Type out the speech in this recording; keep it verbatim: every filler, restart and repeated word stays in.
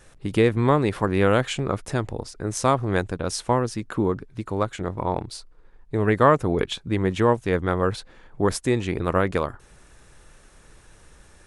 He gave money for the erection of temples and supplemented as far as he could the collection of alms, in regard to which the majority of members were stingy and irregular.